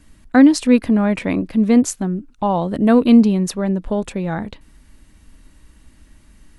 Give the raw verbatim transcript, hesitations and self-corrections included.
Earnest reconnoitering convinced them all that no Indians were in the poultry yard.